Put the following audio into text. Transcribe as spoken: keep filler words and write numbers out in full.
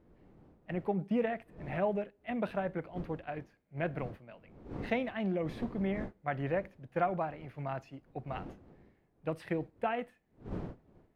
En er komt direct een helder en begrijpelijk antwoord uit met bronvermelding. Geen eindeloos zoeken meer, maar direct betrouwbare informatie op maat. Dat scheelt tijd